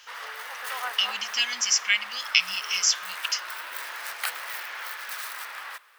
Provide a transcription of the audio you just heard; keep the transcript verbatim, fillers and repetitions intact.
Our deterrence is credible and it has worked.